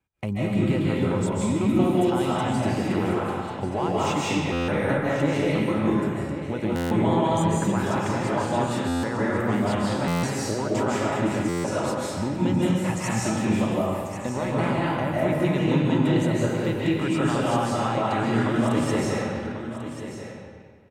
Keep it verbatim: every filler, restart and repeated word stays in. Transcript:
And you can get her the most beautiful times to get around. A watch she can wear every day from her movement. Whether you want a classic watches, rare finds, or try to do themselves, Movement has something to love. And right now, everything in Movement is at fifty percent off during your birthday sale.